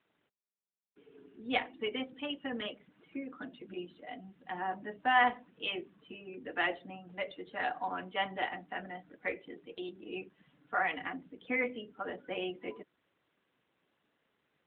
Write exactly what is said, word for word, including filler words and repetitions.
Yeah, so this paper makes two contributions. Uh, the first is to the burgeoning literature on gender and feminist approaches to E U foreign and security policy. So